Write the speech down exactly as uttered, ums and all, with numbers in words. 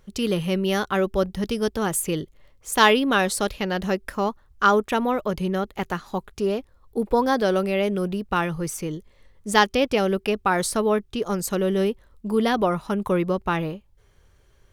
অতি লেহেমীয়া আৰু পদ্ধতিগত আছিল, চাৰি মাৰ্চত সেনাধ্যক্ষ আউট্ৰামৰ অধীনত এটা শক্তিয়ে ওপঙা দলঙেৰে নদী পাৰ হৈছিল যাতে তেওঁলোকে পাৰ্শ্বৱৰ্তী অঞ্চললৈ গোলা বৰ্ষণ কৰিব পাৰে।